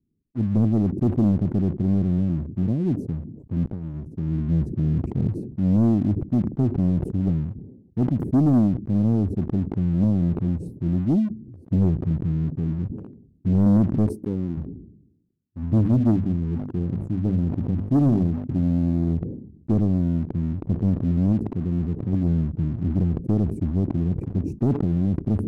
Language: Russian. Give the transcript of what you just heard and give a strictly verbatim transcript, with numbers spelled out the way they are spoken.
И даже вот те фильмы, которые, к примеру, нам нравятся, спонтанно с теми людьми, с кем общаюсь, мы их только не обсуждаем. Этот фильм понравился только малому количеству людей, с моей компанией тоже, но мы просто довели вот, обсуждаем эту картину при первом там, каком-то моменте, когда мы затрагиваем там, игру актеров, сюжет или вообще хоть что-то, у нас просто